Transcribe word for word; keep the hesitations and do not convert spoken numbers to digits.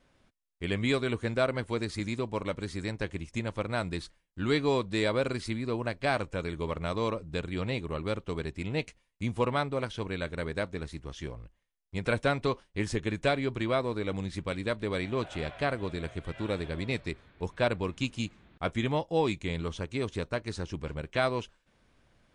El envío de los gendarmes fue decidido por la presidenta Cristina Fernández, luego de haber recibido una carta del gobernador de Río Negro, Alberto Beretilnec, informándola sobre la gravedad de la situación. Mientras tanto, el secretario privado de la Municipalidad de Bariloche, a cargo de la jefatura de gabinete, Oscar Borquiqui, afirmó hoy que en los saqueos y ataques a supermercados